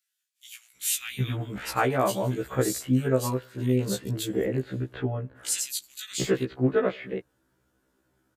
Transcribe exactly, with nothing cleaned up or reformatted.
die Jugendfeier, das Kollektive daraus zu nehmen, das Individuelle zu betonen. Ist das jetzt gut oder schlecht?